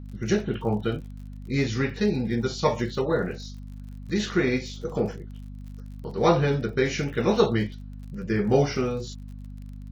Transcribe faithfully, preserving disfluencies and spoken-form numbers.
The projected content is retained in the subject's awareness. This creates a conflict. On the one hand, the patient cannot admit that the emotions